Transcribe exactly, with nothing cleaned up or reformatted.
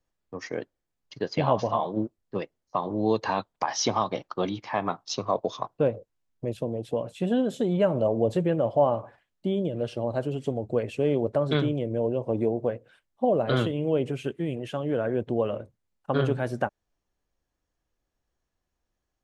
就是这个叫信号不好。房屋，对，房屋它把信号给隔离开嘛，信号不好。对，没错没错，其实是一样的。我这边的话，第一年的时候它就是这么贵，所以我当时第一嗯年没有任何优惠。后来是嗯因为就是运营商越来越多了，他们就嗯开始打。